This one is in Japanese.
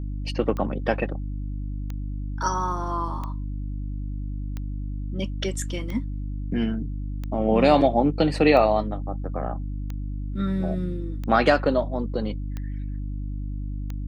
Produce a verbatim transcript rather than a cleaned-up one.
人とかもいたけど。ああ。熱血系ね。うん。俺はもう本当にそれは合わなかったから。うん。真逆の本当に